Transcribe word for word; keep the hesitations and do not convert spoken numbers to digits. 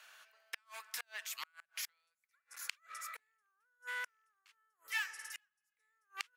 Don't touch my truck.